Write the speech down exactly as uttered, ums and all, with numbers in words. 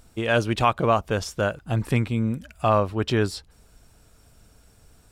as we talk about this that I'm thinking of, which is